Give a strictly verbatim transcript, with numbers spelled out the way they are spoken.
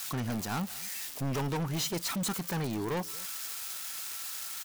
그런 현장, 공정동 회식에 참석했다는 이유로